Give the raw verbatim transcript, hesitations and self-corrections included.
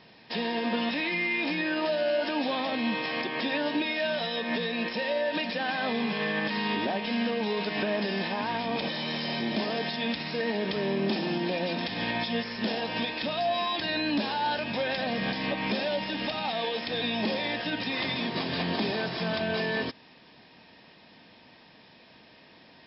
Can't believe you were the one to build me up and tear me down like an old abandoned house. What you said when you left just left me cold and out of breath. I fell too far, was in way too deep. Yes, I let